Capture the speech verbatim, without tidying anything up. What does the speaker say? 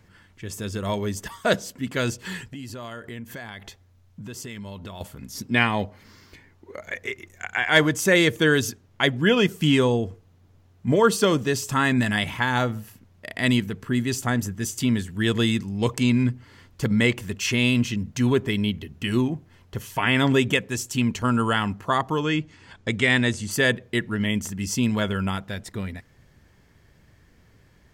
just as it always does, because these are, in fact, the same old Dolphins. Now, I would say if there is, I really feel more so this time than I have any of the previous times that this team is really looking to make the change and do what they need to do to finally get this team turned around properly. Again, as you said, it remains to be seen whether or not that's going to